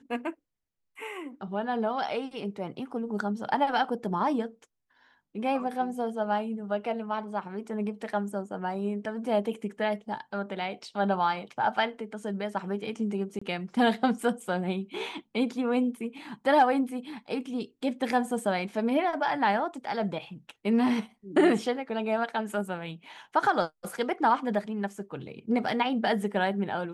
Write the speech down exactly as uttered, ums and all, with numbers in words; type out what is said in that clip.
وانا اللي هو ايه انتوا يعني ايه كلكم خمسة؟ انا بقى كنت بعيط، جايبة خمسة وسبعين وبكلم واحدة صاحبتي انا جبت خمسة وسبعين، طب انت هتكتك؟ طلعت لا ما طلعتش، وانا بعيط فقفلت. اتصل بيا صاحبتي قالت لي انت جبتي كام؟ قلت لها خمسة وسبعين. قالت لي وانتي؟ قلت لها وانتي؟ قالت لي جبت خمسة وسبعين. فمن هنا بقى العياط اتقلب ضحك ان الشله كلها جايبة خمسة وسبعين. فخلاص خيبتنا واحدة، داخلين نفس الكلية، نبقى نعيد بقى الذكريات من الاول